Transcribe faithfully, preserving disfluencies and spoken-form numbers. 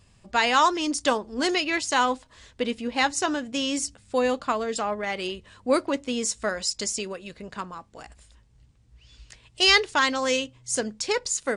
By all means, don't limit yourself, but if you have some of these foil colors already, work with these first to see what you can come up with. And finally, some tips for